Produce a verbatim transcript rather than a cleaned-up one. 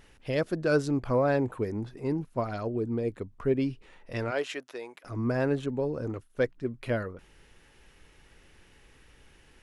Half a dozen palanquins in file would make a pretty, and I should think, a manageable and effective caravan.